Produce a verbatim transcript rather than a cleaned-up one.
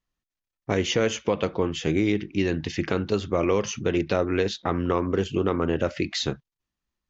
Això es pot aconseguir identificant els valors veritables amb nombres d'una manera fixa.